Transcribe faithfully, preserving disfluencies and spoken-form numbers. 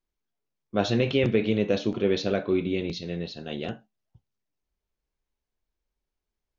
Bazenekien Pekin eta Sucre bezalako hirien izenen esanahia?